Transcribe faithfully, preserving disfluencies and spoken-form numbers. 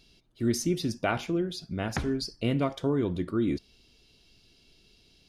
He received his bachelor's, master's, and doctoral degrees.